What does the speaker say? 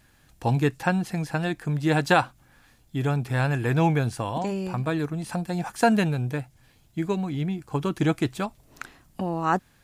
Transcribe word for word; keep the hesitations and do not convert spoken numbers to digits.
번개탄 생산을 금지하자 이런 대안을 내놓으면서 네. 반발 여론이 상당히 확산됐는데 이거 뭐 이미 거둬들였겠죠? 어, 아,